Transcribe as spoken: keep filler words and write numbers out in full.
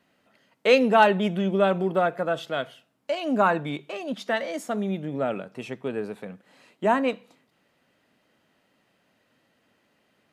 En galbi duygular burada arkadaşlar. En galbi, en içten, en samimi duygularla. Teşekkür ederiz efendim. Yani